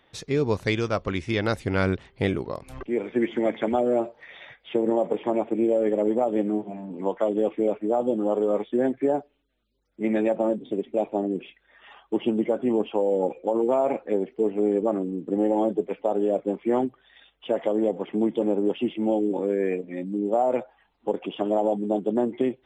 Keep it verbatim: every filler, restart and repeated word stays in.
É o voceiro da Policía Nacional en Lugo. Aquí recibiste unha chamada sobre unha persona ferida de gravidade nun local de ocio da cidade, no barrio da Residencia. Inmediatamente se desplazan os, os indicativos ao, ao lugar e despois de, bueno, en primeiro momento prestarlle atención, xa que había pues, moito nerviosismo eh, no lugar, porque sangraba abundantemente.